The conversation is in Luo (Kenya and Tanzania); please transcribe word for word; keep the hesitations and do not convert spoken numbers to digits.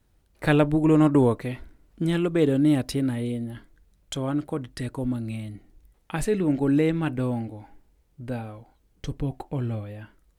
Kalabuglo nodwoke, "Nyalo bedo ni atin ahinya, to an kod teko mang'eny. Aseluongo le madongo, dhao, to pok oloya."